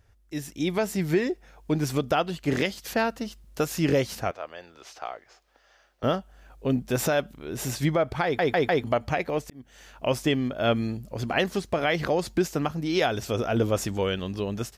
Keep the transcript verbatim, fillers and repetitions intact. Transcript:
ist eh, was sie will und es wird dadurch gerechtfertigt, dass sie recht hat am Ende des Tages. Ja? Und deshalb ist es wie bei Pike. Pike. Bei Pike aus dem, aus dem, ähm, aus dem Einflussbereich raus bist, dann machen die eh alles, was, alle, was sie wollen und so. Und das,